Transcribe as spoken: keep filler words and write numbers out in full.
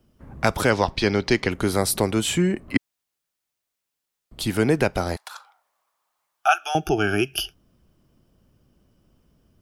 Après avoir pianoté quelques instants dessus, il... qui venait d'apparaître. Alban pour Eric.